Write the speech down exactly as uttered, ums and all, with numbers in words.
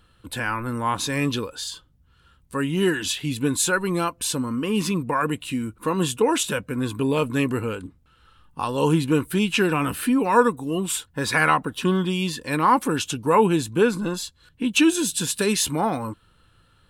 town in Los Angeles. For years, he's been serving up some amazing barbecue from his doorstep in his beloved neighborhood. Although he's been featured on a few articles, has had opportunities and offers to grow his business, he chooses to stay small.